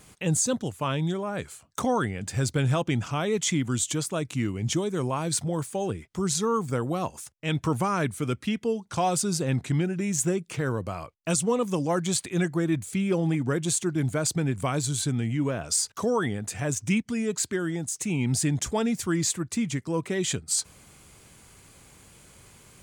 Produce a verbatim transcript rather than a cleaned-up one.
and simplifying your life. Corient has been helping high achievers just like you enjoy their lives more fully, preserve their wealth, and provide for the people, causes, and communities they care about. As one of the largest integrated fee-only registered investment advisors in the U S, Corient has deeply experienced teams in twenty-three strategic locations.